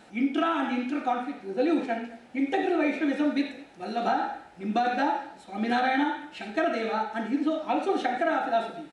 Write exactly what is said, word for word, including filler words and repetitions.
intra and inter-conflict resolution, integral Vaishnavism with Vallabha, Nimbarda, Swaminarayana, Shankaradeva, and also Shankara philosophy.